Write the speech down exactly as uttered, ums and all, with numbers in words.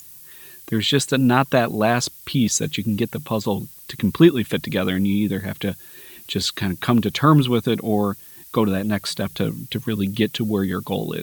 There's just a, not that last piece that you can get the puzzle to completely fit together, and you either have to just kind of come to terms with it or go to that next step to, to really get to where your goal is.